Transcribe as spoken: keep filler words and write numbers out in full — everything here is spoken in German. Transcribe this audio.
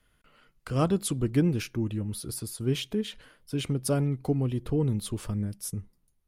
Gerade zu Beginn des Studiums ist es wichtig, sich mit seinen Kommilitonen zu vernetzen.